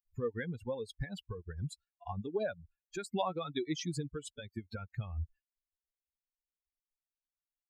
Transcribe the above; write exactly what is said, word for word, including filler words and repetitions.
program as well as past programs on the web. Just log on to issues in perspective dot com.